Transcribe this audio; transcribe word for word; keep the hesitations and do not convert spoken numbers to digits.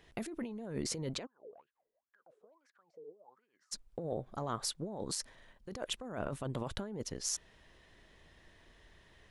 Everybody knows in a general way that the finest place in the world is, or alas was, the Dutch borough of Van der Wacht-Eimiters.